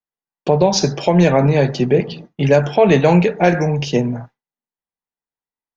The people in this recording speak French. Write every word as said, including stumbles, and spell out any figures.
Pendant cette première année à Québec, il apprend les langues algonquiennes.